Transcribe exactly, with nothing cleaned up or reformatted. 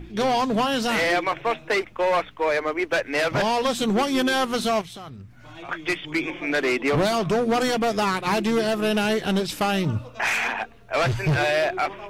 Go on, why is that? Uh, my first time caller, Scotty. I'm a wee bit nervous. Oh, listen, what are you nervous of, son? I'm just speaking from the radio. Well, don't worry about that. I do it every night and it's fine. Listen, uh, I've